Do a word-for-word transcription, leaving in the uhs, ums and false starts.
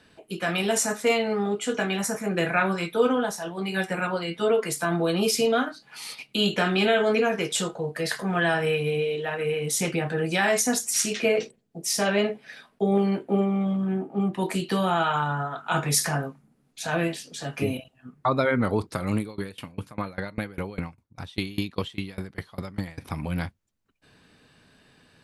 Y también las hacen mucho, también las hacen de rabo de toro, las albóndigas de rabo de toro, que están buenísimas, y también albóndigas de choco, que es como la de, la de sepia, pero ya esas sí que saben un, un, un poquito a, a pescado, ¿sabes? O sea que... Pescado también me gusta, lo único que he hecho, me gusta más la carne, pero bueno, así cosillas de pescado también están buenas.